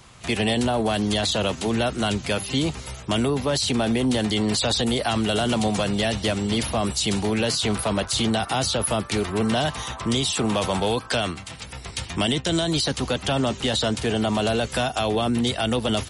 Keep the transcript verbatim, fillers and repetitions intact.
Pirenena ho an'ny asarabola na ny kafe manova sy mameno ny andinin'ny sasany amin'ny lalàna momba ny ady amin'ny fampitsim-bola sy mifamatsiana asa fampirorona ny solombavambahoaka. Manentana ny isan-tokantrano ampiasan'ny toerana malalaka ao amin'ny anaovana